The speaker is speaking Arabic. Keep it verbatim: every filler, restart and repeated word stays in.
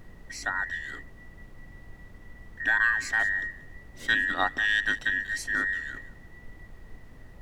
السعدية دراسة في العقيدة الإسلامية.